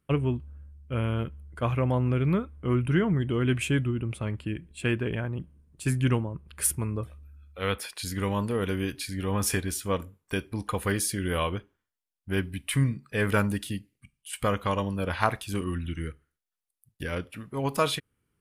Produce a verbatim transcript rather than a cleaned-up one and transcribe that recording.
Marvel e, kahramanlarını öldürüyor muydu? Öyle bir şey duydum sanki şeyde, yani çizgi roman kısmında. Evet, çizgi romanda öyle bir çizgi roman serisi var. Deadpool kafayı sıyırıyor abi. Ve bütün evrendeki süper kahramanları, herkese öldürüyor. Ya o tarz şey